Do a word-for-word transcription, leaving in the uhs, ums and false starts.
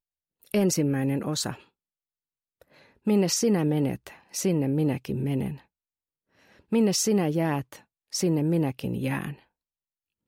Ensimmäinen osa. Minne sinä menet, sinne minäkin menen. Minne sinä jäät, sinne minäkin jään.